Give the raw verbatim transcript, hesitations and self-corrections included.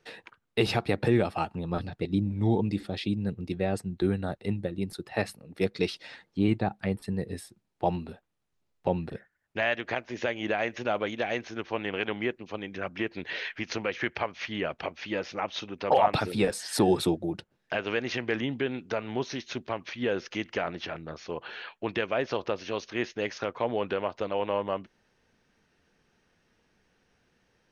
Ich habe ja Pilgerfahrten gemacht nach Berlin, nur um die verschiedenen und diversen Döner in Berlin zu testen. Und wirklich, jeder einzelne ist Bombe. Bombe. Naja, du kannst nicht sagen jeder einzelne, aber jeder einzelne von den renommierten, von den etablierten, wie zum Beispiel Pamphia. Pamphia ist ein absoluter Oh, Wahnsinn. Pavia ist so, so gut. Also wenn ich in Berlin bin, dann muss ich zu Pamphia. Es geht gar nicht anders so. Und der weiß auch, dass ich aus Dresden extra komme und der macht dann auch noch mal ein